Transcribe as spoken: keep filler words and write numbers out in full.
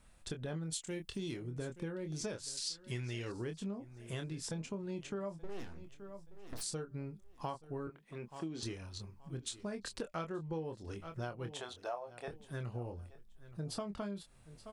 to demonstrate to you that there exists in the original and essential nature of man a certain awkward enthusiasm which likes to utter boldly that which is delicate and holy, and sometimes